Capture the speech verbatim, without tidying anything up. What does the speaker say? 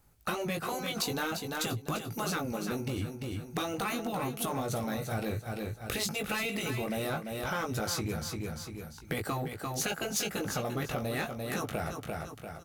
आं बेखौ मिन्थिना जोबोद मोजां मोनदों दि बांद्राय बरफ जमा जानाय आरो फ्रिजनिफ्राय दै गनाया फाहामजासिगोन। बेखौ साखोन सिखोन खालामबाय थानाया गोब्राब।